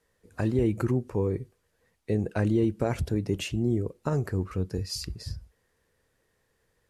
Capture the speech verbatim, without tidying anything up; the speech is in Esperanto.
Aliaj grupoj en aliaj partoj de Ĉinio ankaŭ protestis.